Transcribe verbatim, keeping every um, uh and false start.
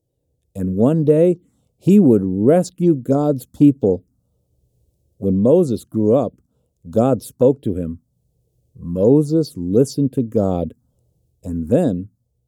And one day, he would rescue God's people. When Moses grew up, God spoke to him. Moses listened to God, and then